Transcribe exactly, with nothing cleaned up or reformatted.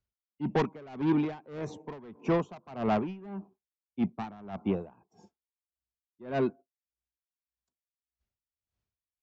y porque la Biblia es provechosa para la vida y para la piedad. Y era el